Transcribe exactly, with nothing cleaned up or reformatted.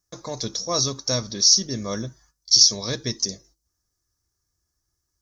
cinquante-trois octaves de si bémol qui sont répétées.